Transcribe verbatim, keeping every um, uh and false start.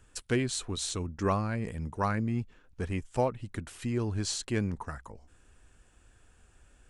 His face was so dry and grimy that he thought he could feel his skin crackle.